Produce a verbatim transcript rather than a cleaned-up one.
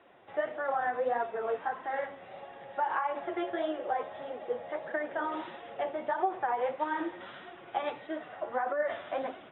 good for whenever you have really tough serves. But I typically like to use this curry comb. It's a double-sided one, and it's just rubber, and it's